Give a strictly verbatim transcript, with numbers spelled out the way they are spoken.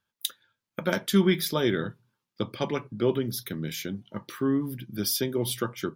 About two weeks later, the Public Buildings Commission approved the single structure